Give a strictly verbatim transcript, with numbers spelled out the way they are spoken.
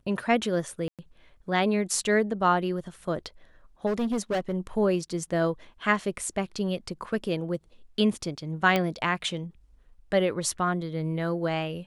Incredulously, Lanyard stirred the body with a foot, holding his weapon poised as though half expecting it to quicken with instant and violent action. But it responded in no way.